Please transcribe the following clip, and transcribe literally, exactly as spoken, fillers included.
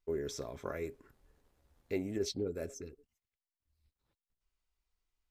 for yourself, right? And you just know that's it.